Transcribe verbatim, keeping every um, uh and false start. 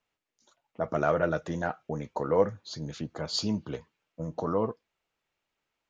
La palabra latina "unicolor" significa "simple, un color".